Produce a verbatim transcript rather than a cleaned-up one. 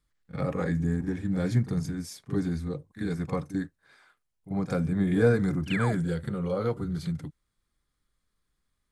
a raíz de- del gimnasio, entonces pues eso que ya hace parte como tal de mi vida, de mi rutina, y el día que no lo haga, pues me siento